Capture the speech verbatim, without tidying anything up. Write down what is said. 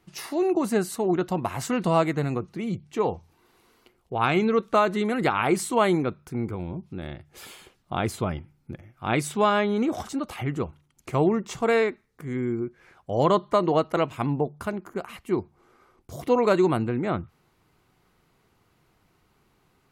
추운 곳에서 오히려 더 맛을 더하게 되는 것들이 있죠. 와인으로 따지면 이제 아이스 와인 같은 경우, 네, 아이스 와인, 네, 아이스 와인이 훨씬 더 달죠. 겨울철에 그 얼었다 녹았다를 반복한 그 아주 포도를 가지고 만들면